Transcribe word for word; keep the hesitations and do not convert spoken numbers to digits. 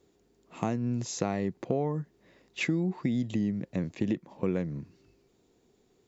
Han Sai Por Choo Hwee Lim and Philip Hoalim